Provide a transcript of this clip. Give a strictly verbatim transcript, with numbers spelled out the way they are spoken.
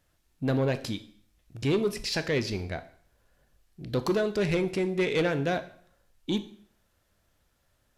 名もなきゲーム好き社会人が独断と偏見で選んだ一